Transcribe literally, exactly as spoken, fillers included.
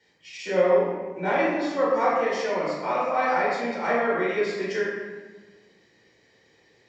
show. Now you can listen to our podcast show on Spotify, iTunes, iHeartRadio, Stitcher,